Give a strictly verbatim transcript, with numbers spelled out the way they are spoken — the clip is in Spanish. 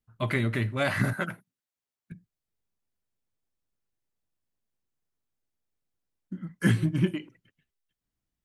Ok, ok, bueno.